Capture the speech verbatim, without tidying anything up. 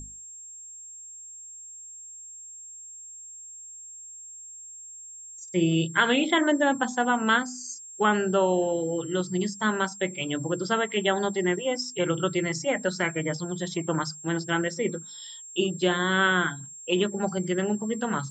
Sí, a mí realmente me pasaba más cuando los niños estaban más pequeños, porque tú sabes que ya uno tiene diez y el otro tiene siete, o sea que ya son muchachitos más o menos grandecitos y ya ellos como que entienden un poquito más.